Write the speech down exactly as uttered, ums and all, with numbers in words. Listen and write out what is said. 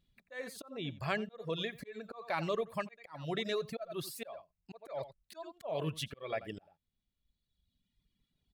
Station Evander ହୋଲିଫିଲ୍ଡଙ୍କ କାନରୁ ଖଣ୍ଡେ କାମୁଡ଼ି ନେଉଥିବା ଦୃଶ୍ୟ ମୋତେ ଅତ୍ୟନ୍ତ ଅରୁଚିକର ଲାଗିଲା।